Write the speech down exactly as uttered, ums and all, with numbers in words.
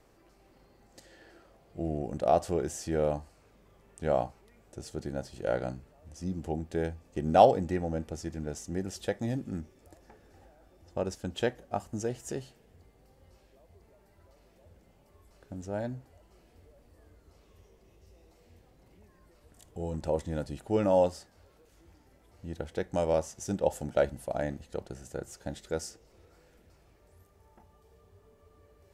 Uh, und Arthur ist hier, ja, das wird ihn natürlich ärgern. Sieben Punkte. Genau in dem Moment passiert ihm das. Mädels checken hinten. Was war das für ein Check? achtundsechzig? Kann sein. Und tauschen hier natürlich Kohlen aus. Jeder steckt mal was. Sind auch vom gleichen Verein. Ich glaube, das ist da jetzt kein Stress.